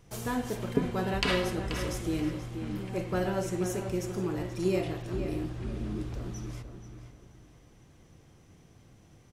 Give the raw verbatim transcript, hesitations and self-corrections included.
Porque el cuadrado es lo que sostiene. El cuadrado se dice que es como la tierra también.